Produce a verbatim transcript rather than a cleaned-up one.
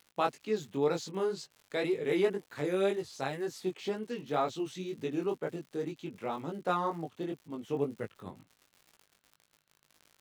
پتہٕ کِس دورَس منٛز کَرِ رے یَن خیٲلی، سائنس فکشن تہٕ جاسوٗسی دٔلیٖلَو پٮ۪ٹھٕ تٲریخی ڈراماہَن تام مُختٔلِف منصوبَن پٮ۪ٹھ کٲم۔